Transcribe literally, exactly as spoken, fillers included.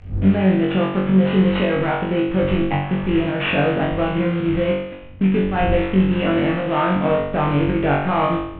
Mary Mitchell for permission to share rapidly approaching ecstasy in our shows. I love your music. You can find their C D on Amazon or Don Avery dot com.